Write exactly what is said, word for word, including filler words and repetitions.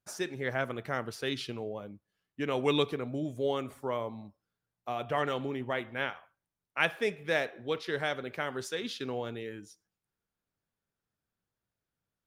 sitting here having a conversation on, you know, we're looking to move on from uh, Darnell Mooney right now. I think that what you're having a conversation on is